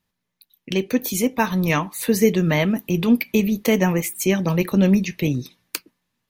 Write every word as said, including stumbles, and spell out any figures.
Les petits épargnants faisaient de même et donc évitaient d'investir dans l'économie du pays.